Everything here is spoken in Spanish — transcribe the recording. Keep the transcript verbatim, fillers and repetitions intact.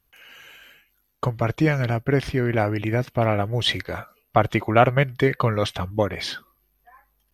Compartían el aprecio y la habilidad para la música, particularmente con los tambores.